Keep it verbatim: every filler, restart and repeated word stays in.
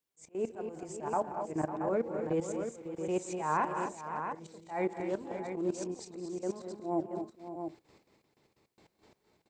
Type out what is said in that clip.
Para mobilizar o governador por esse C A, estar vendo os municípios pequenos com